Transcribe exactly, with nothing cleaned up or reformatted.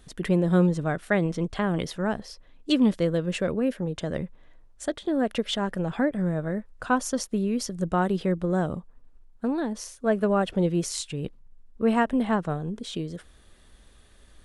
between the homes of our friends in town is for us, even if they live a short way from each other. Such an electric shock in the heart, however, costs us the use of the body here below, unless, like the watchman of East Street, we happen to have on the shoes of